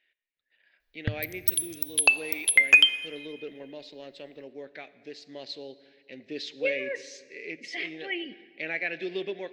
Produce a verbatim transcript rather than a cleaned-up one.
You know, I need to lose a little weight, or I need to put a little bit more muscle on, so I'm going to work out this muscle and this way. It's, Yeah, it's you know, exactly. and I got to do a little bit more